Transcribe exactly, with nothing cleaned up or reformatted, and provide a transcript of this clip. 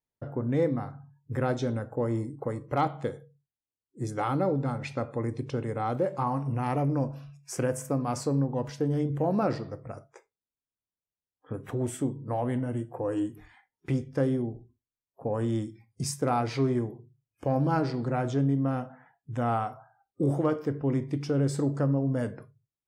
Ako nema građana koji, koji prate iz dana u dan šta političari rade, a on, naravno, sredstva masovnog opštenja im pomažu da prate. Tu su novinari koji pitaju, koji istražuju, pomažu građanima da uhvate političare s rukama u medu.